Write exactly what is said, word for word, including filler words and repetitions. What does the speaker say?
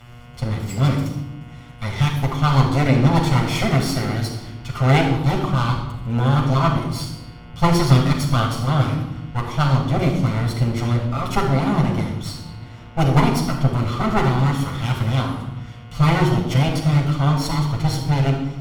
to make money. I hacked the Call of Duty military shooter series to create and uncrop mod lobbies, places on Xbox Live where Call of Duty players can join altered reality games. With rates up to one hundred dollars for half an hour, players with J TAG consoles participated